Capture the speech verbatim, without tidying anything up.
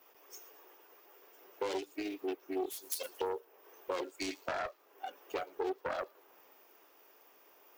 Oilfield Recreation Center, Oilfield Park, and Campbell Park.